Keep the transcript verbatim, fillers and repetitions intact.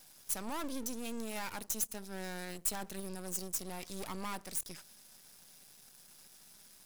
само объединение артистов театра юного зрителя и аматорских